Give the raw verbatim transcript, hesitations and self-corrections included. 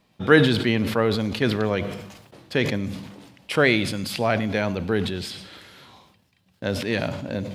bridges being frozen. Kids were like taking trays and sliding down the bridges. As yeah, and